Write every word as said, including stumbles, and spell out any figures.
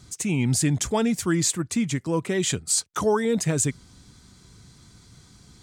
teams in twenty-three strategic locations. Corient has a